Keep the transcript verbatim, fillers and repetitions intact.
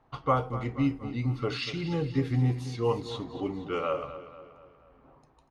benachbarten Gebieten liegen verschiedene Definitionen zugrunde.